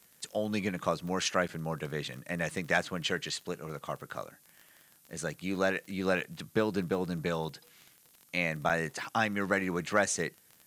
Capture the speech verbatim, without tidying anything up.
it's only going to cause more strife and more division. And I think that's when churches split over the carpet color. It's like you let it, you let it build and build and build, and by the time you're ready to address it,